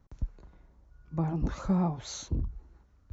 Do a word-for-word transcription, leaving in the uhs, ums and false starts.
барн хаус